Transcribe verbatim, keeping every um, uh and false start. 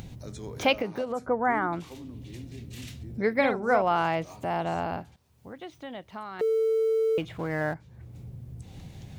take a good look around, you're going to realize that uh, we're just in a time where